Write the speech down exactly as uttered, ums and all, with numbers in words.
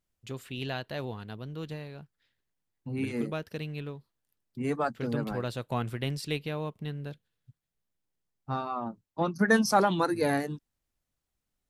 जो फील आता है वो आना बंद हो जाएगा। यही है। बिल्कुल बात करेंगे लोग। ये बात फिर तो है तुम भाई। थोड़ा सा कॉन्फिडेंस लेके आओ अपने अंदर। हाँ, कॉन्फिडेंस साला मर गया है।